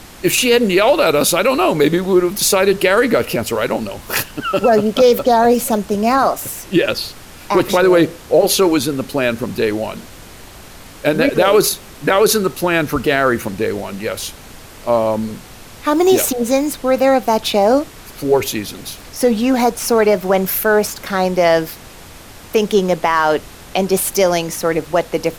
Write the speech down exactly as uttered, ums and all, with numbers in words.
If she hadn't yelled at us, I don't know. Maybe we would have decided Gary got cancer. I don't know. Well, you gave Gary something else. Yes. Actually. Which, by the way, also was in the plan from day one. And that, that was that was in the plan for Gary from day one, yes. Um, How many yeah. seasons were there of that show? Four seasons. So you had sort of, when first kind of thinking about and distilling sort of what the different